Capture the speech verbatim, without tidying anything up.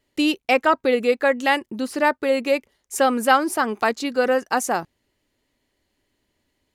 ती एका पिळगे कडल्यान दुसऱ्या पिळगेक समजावन सांगपाची गरज आसा.